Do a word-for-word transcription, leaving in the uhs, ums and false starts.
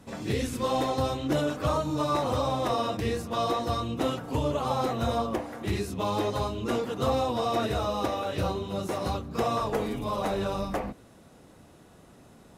Biz bağlandık Allah'a, biz bağlandık Kur'an'a, biz bağlandık davaya, yalnız Hakk'a uymaya.